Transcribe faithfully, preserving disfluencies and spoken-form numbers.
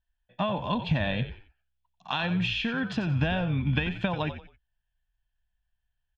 Oh, okay. I'm sure to them, they felt like